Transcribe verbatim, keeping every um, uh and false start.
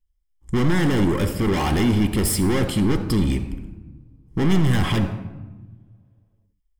وما لا يؤثر عليه كالسواك والطيب، ومنها حج